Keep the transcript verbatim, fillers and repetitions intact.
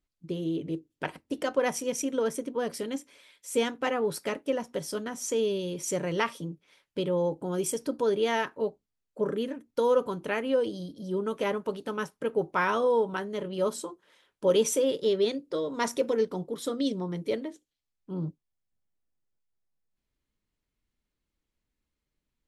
de, de práctica, por así decirlo, ese tipo de acciones, sean para buscar que las personas se, se relajen. Pero como dices tú, podría ocurrir todo lo contrario y, y uno quedar un poquito más preocupado o más nervioso por ese evento más que por el concurso mismo, ¿me entiendes? Mm,